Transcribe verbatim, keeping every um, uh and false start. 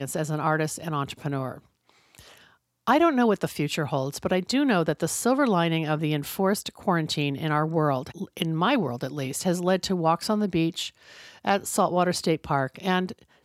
as an artist and entrepreneur. I don't know what the future holds, but I do know that the silver lining of the enforced quarantine in our world, in my world at least, has led to walks on the beach, at Saltwater State Park, and